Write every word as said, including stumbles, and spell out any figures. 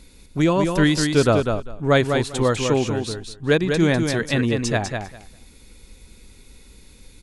We all, we all three, three stood, stood up, up rifles, rifles to our, to our shoulders, shoulders ready, ready to answer, answer any attack. attack.